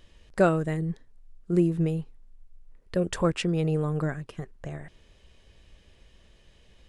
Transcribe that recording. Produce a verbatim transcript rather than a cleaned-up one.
Go, then. Leave me. Don't torture me any longer. I can't bear it.